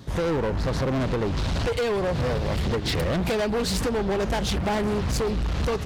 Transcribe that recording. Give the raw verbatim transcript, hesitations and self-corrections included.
euro, sau să rămână pe lei. Pe euro. Euro. De ce? Că e mai bun sistemul monetar și banii sunt tot